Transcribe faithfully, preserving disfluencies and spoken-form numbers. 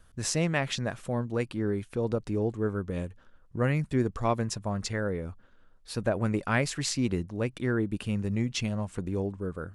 The same action that formed Lake Erie filled up the old riverbed, running through the province of Ontario, so that when the ice receded, Lake Erie became the new channel for the old river.